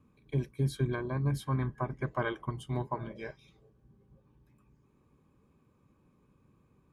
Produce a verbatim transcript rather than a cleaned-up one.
El queso y la lana son en parte para el consumo familiar.